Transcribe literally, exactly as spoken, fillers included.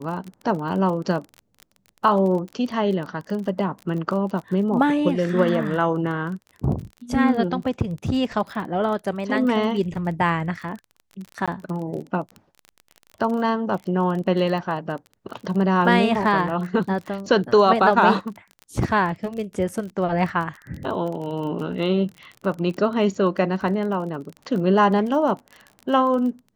ว่า แต่ว่าเราจะเอาที่ไทยเหรอคะ เครื่องประดับ มันก็แบบไม่เหมาะไมกั่บคนครว่ย ๆ อย่างเราะ นะ อืใช่ เราต้องไปม ถึงที่เขาค่ะ แล้วเราจะไม่ใช่ไหม? นั่งเครื่องบินธรรมดานะคะ ค่ะ โอ้โฮ แบบต้องนั่งแบบนอนไปเลยแหละค่ะ แบบธรรมดาไมมั่นไม่เหมาะค่กัะ บเรา เราต้อง ส่วนตัวไม่ เปล่าคเราไะ? ม่ ค่ะ เครื่องบินเจ็ตส่วนตัวเลยค่ะ โอ๊ย แบบนี้ก็ไฮโซกันนะคะเนี่ย เราเนี่ย แบบถึงเวลานั้นแล้วแบบเรา